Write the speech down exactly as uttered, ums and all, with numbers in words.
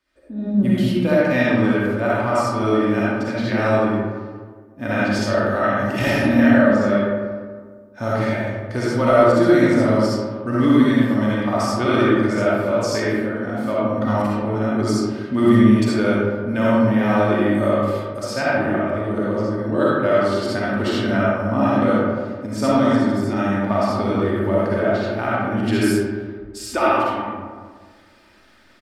You keep that candle, that possibility, that potentiality, and I just started crying again. And there I was like, okay. Because what I was doing is I was removing it from any possibility because that felt safer and I felt more comfortable, and it was moving me to the known reality of a sad reality where it wasn't going to work. I was just kind of pushing it out of my mind, but in some ways it was denying the possibility of what could actually happen. It just stopped me.